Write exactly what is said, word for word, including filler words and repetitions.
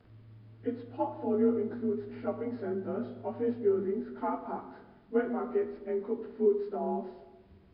Its portfolio includes shopping centres, office buildings, car parks, wet markets and cooked food stalls.